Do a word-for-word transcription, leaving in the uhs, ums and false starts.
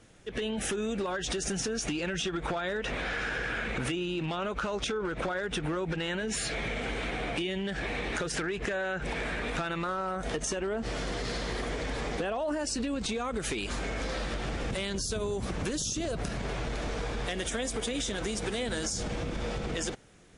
Shipping food large distances, the energy required, the monoculture required to grow bananas in Costa Rica, Panama, et cetera. That all has to do with geography. And so this ship and the transportation of these bananas is a